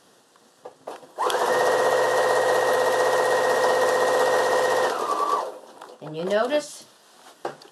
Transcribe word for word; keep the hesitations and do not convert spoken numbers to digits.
And you notice